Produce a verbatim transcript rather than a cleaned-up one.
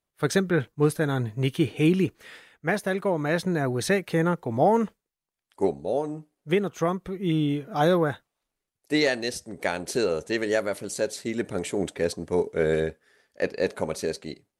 For eksempel modstanderen Nikki Haley. Mads Dalgaard Madsen er U S A-kender. Godmorgen. Godmorgen. Vinder Trump i Iowa? Det er næsten garanteret. Det vil jeg i hvert fald satse hele pensionskassen på, øh, at, at kommer til at ske.